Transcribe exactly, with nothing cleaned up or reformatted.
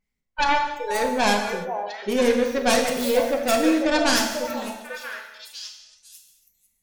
Exato. E aí você vai... E esse é só de gramática, assim.